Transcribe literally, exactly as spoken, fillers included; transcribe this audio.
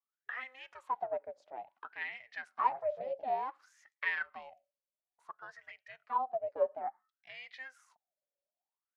I need to set the record straight, okay? Just five fake Fs, and they supposedly did go, but they got their ages